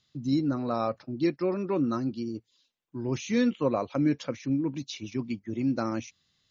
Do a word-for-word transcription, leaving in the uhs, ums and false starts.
di nangla 총계 조른조 난기 로슌 조라 함유 첩슝 루비 지족이 유림당